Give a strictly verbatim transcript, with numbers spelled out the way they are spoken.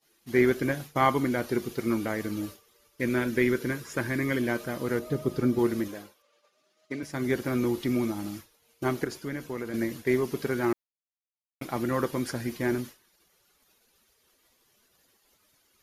ദൈവത്തിന് പാപമില്ലാത്തൊരു പുത്രനുണ്ടായിരുന്നു. എന്നാൽ ദൈവത്തിന് സഹനങ്ങളില്ലാത്ത ഒരൊറ്റ പുത്രൻ പോലുമില്ല. ഇന്ന് സങ്കീർത്തനം നൂറ്റിമൂന്നാണ്. നാം ക്രിസ്തുവിനെ പോലെ തന്നെ ദൈവപുത്രരാണ്. അവനോടൊപ്പം സഹിക്കാനും